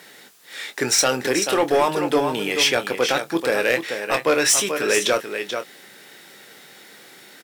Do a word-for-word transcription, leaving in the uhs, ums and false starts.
Când s-a întărit Roboam în domnie și a căpătat putere, a părăsit legea